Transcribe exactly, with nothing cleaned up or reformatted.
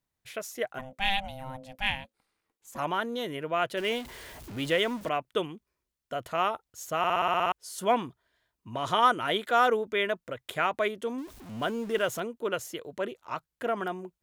वर्षस्य अन्ते नियोजिते सामान्यनिर्वाचने विजयं प्राप्तुं, तथा सा स्वं महानायिकारूपेण प्रख्यापयितुं मन्दिरसङ्कुलस्य उपरि आक्रमणं कृतवती।